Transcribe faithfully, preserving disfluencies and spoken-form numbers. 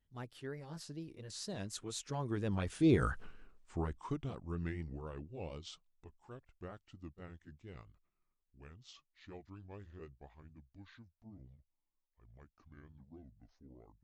My curiosity, in a sense, was stronger than my fear, for I could not remain where I was, but crept back to the bank again, whence, sheltering my head behind a bush of broom, I might command the road before our